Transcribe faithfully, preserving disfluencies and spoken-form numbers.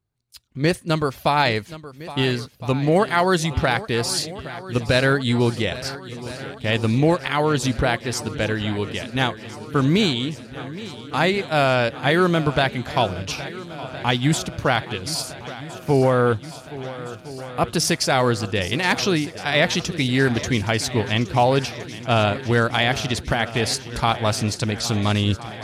Myth number five, Myth number five is five the more is hours you practice, hours, hours, the better you will get. Okay, the more hours you practice, the better you will get. Now, for me, I uh, I remember back in college, I used to practice for up to six hours a day. And actually, I actually took a year in between high school and college uh, where I actually just practiced, taught lessons to make some money,